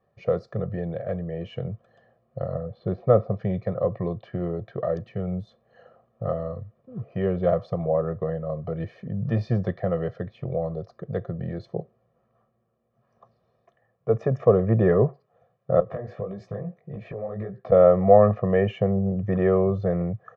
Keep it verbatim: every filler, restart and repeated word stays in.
sure it's going to be an animation. Uh, so it's not something you can upload to to iTunes. Uh, here you have some water going on, but if this is the kind of effect you want, that's that could be useful. That's it for the video. Uh, thanks for listening. If you want to get uh, more information, videos, and